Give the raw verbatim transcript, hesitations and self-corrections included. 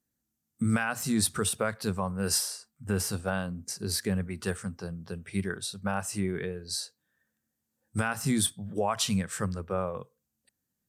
Matthew's perspective on this this event is going to be different than than Peter's. Matthew is Matthew's watching it from the boat.